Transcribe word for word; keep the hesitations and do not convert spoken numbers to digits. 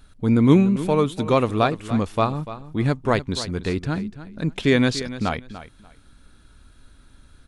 When the moon follows the god of light from afar, we have brightness in the daytime and clearness at night.